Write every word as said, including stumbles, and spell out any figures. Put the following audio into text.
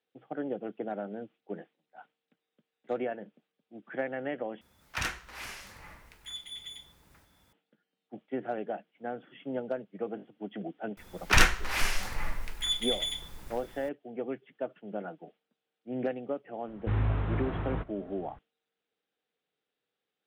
서른여덟 개 나라는 복권했습니다. 러시아는 우크라이나 내 러시아 국제사회가 지난 수십 년간 유럽에서 보지 못한 규모라고 했습니다. 이어 러시아의 공격을 즉각 중단하고 민간인과 병원 등 의료시설 보호와